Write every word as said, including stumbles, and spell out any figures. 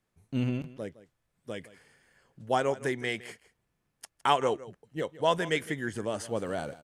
Mm-hmm. Like, like, why don't they make out? You know, why don't they make figures of us while they're at it?